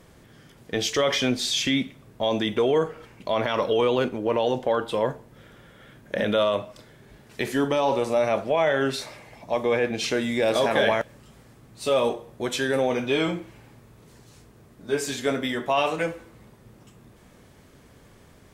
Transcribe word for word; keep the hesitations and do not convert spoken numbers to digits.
instructions sheet on the door on how to oil it and what all the parts are. And uh, if your bell does not have wires, I'll go ahead and show you guys okay. how to wire. So what you're going to want to do, this is going to be your positive.